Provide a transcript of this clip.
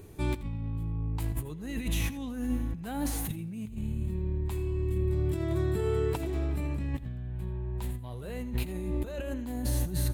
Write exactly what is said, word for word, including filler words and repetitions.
Вони відчули настрій мій, маленький перенесли.